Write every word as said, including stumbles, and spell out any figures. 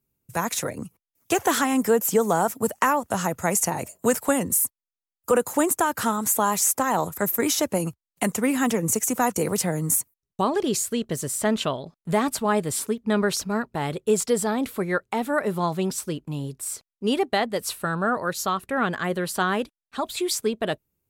manufacturing. Get the high-end goods you'll love without the high price tag with Quince. Go to quince.com slash style for free shipping and three sixty-five day returns. Quality sleep is essential. That's why the Sleep Number Smart Bed is designed for your ever-evolving sleep needs. Need a bed that's firmer or softer on either side? Helps you sleep at a